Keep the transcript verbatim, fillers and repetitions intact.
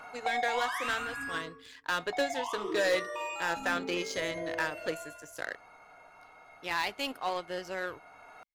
we learned our lesson on this one. Uh, but those are some good uh, foundation uh, places to start. Yeah, I think all of those are